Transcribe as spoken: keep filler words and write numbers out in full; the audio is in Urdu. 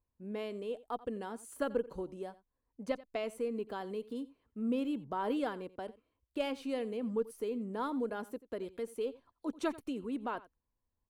میں نے اپنا صبر کھو دیا جب پیسے نکالنے کی میری باری آنے پر کیشیئر نے مجھ سے نامناسب طریقے سے اچٹتی ہوئی بات